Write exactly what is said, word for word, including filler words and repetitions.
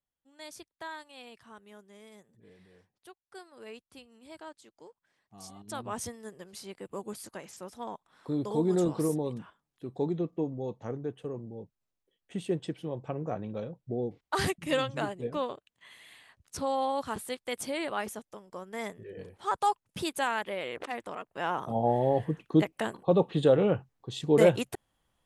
동네 식당에 가면은 네네. 조금 웨이팅 해가지고 아, 진짜 맛있는 음식을 먹을 수가 있어서 그, 너무 거기는 그러면, 좋았습니다. 저, 거기도 또 뭐, 다른 데처럼 뭐, 피시앤칩스만 파는 거 아닌가요? 뭐, 아, 다른 그런 거 음식이 있어요? 아니고 저 갔을 때 제일 맛있었던 거는 예. 화덕 피자를 팔더라고요. 어, 그, 그 약간 화덕 피자를 그 네, 시골에?